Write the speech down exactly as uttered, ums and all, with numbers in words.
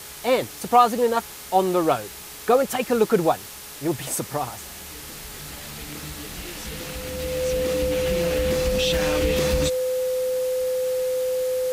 and surprisingly enough, on the road. Go and take a look at one. You'll be surprised.